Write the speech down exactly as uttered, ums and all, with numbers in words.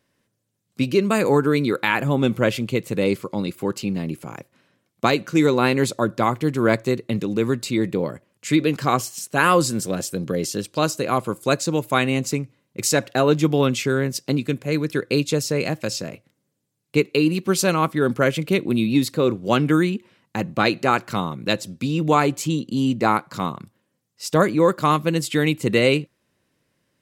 Begin by ordering your at-home impression kit today for only fourteen ninety-five dollars. Byte Clear aligners are doctor-directed and delivered to your door. Treatment costs thousands less than braces, plus they offer flexible financing, accept eligible insurance, and you can pay with your H S A F S A. Get eighty percent off your impression kit when you use code WONDERY at byte dot com. That's B Y T E dot com. Start your confidence journey today.